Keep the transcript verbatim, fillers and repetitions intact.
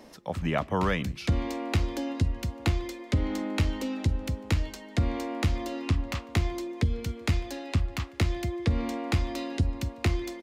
of the upper range.